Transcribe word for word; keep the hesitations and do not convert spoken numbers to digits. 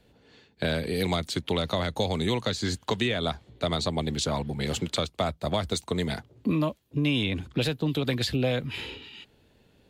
ilman, että sitten tulee kauhean kohu, niin julkaisisitko vielä tämän saman nimisen albumin, jos nyt saisit päättää? Vaihtaisitko nimeä? No niin, kyllä se tuntuu jotenkin silleen